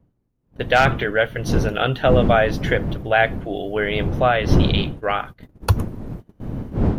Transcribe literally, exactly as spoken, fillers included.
The Doctor references an untelevised trip to Blackpool where he implies he ate rock.